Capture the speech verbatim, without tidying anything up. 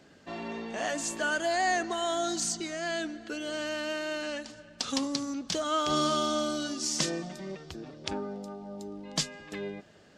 Estaremos siempre juntos.